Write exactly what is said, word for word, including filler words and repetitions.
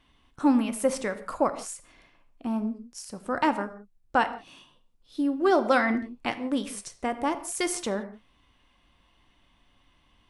Only a sister, of course, and so forever. But he will learn, at least, that that sister